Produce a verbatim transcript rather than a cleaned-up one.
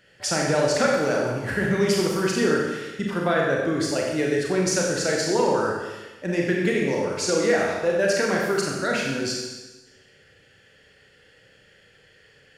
signed Dallas Keuchel that one year, at least for the first year, he provided that boost. Like, you know, the Twins set their sights lower, and they've been getting lower. So yeah, that, that's kind of my first impression is